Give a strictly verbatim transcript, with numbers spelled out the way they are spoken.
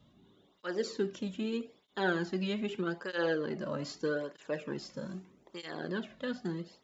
Was it Tsukiji? Ah, Tsukiji fish market, like the oyster, the fresh oyster. Yeah, that was, that was nice.